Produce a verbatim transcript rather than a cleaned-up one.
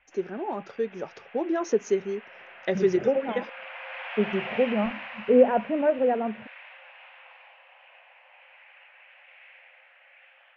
C'était vraiment un truc, genre trop bien cette série. Elle Mais faisait trop trop bien. rire. C'était trop bien. Et après moi je regarde un truc